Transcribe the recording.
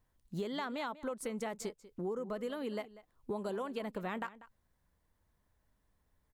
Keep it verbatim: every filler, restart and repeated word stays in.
எல்லாமே அப்லோட் செஞ்சாச்சு, ஒரு பதிலும் இல்ல. உங்க லோன் எனக்கு வேண்டாம்.